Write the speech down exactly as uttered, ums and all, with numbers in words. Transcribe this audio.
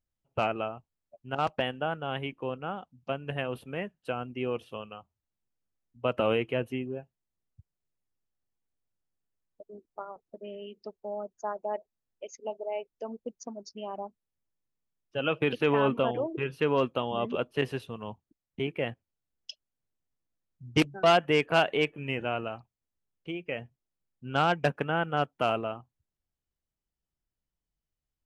ताला। ना पैंदा ना ही कोना, बंद है उसमें चांदी और सोना। बताओ ये क्या चीज है। अरे बाप रे, ये तो बहुत ज्यादा ऐसे लग रहा है, एकदम कुछ समझ नहीं आ रहा। चलो फिर एक से काम बोलता हूँ, करो। फिर से बोलता हूँ, आप हम्म। अच्छे से सुनो। ठीक है। हाँ। डिब्बा देखा एक निराला। ठीक है। ना ढकना ना ताला।